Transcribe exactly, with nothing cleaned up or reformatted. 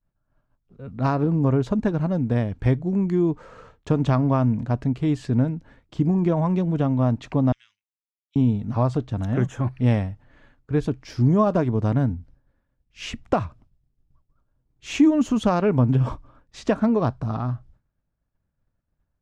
라는 거를 선택을 하는데 백운규 전 장관 같은 케이스는 김은경 환경부 장관 직권남용이 나왔었잖아요. 그렇죠. 예. 그래서 중요하다기보다는 쉽다. 쉬운 수사를 먼저 시작한 것 같다.